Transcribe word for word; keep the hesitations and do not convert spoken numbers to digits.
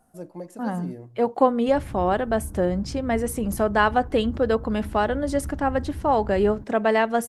Como é que você Ah, fazia? eu comia fora bastante, mas assim, só dava tempo de eu comer fora nos dias que eu tava de folga. E eu trabalhava